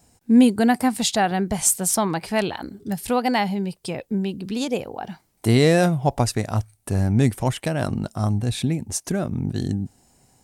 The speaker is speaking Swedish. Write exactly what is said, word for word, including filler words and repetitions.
Myggorna kan förstöra den bästa sommarkvällen. Men frågan är hur mycket mygg blir det i år? Det hoppas vi att myggforskaren Anders Lindström vid